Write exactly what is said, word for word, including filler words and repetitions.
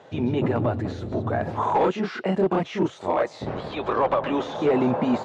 и мегаватты звука. Хочешь это почувствовать? Европа Плюс и Олимпийский